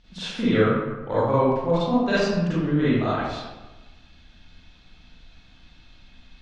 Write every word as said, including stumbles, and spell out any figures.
Its fear or hope was not destined to be realized.